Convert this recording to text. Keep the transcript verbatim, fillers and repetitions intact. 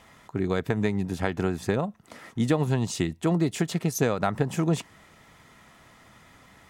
그리고 에프엠 댕진도 잘 들어주세요. 이정순 씨, 쫑디 출첵했어요. 남편 출근식